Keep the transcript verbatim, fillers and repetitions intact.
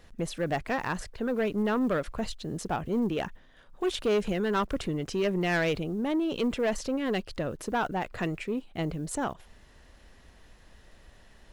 Miss Rebecca asked him a great number of questions about India, which gave him an opportunity of narrating many interesting anecdotes about that country and himself.